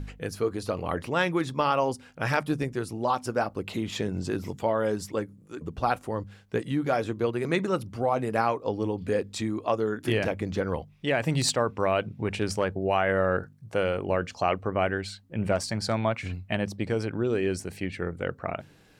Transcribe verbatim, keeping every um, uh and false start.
It's focused on large language models. I have to think there's lots of applications as far as like the, the platform that you guys are building. And maybe let's broaden it out a little bit to other yeah. tech in general. Yeah, I think you start broad, which is like, why are the large cloud providers investing so much? Mm-hmm. And it's because it really is the future of their product.